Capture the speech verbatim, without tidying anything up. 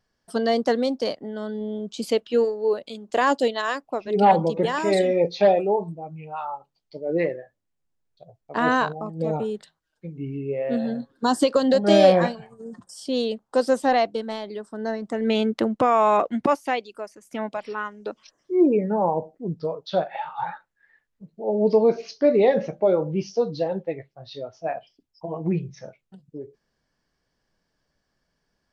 Fondamentalmente non ci sei più entrato in acqua Sì, perché no, non ma ti piace? perché c'è l'onda mi ha fatto cadere. Cioè, attraverso Ah, ho l'onda, capito. quindi è Mhm. Ma secondo te, ah, come... sì, cosa sarebbe meglio fondamentalmente? Un po', un po' sai di cosa stiamo parlando. Sì, no, appunto, cioè, ho avuto questa esperienza e poi ho visto gente che faceva surf, come windsurf.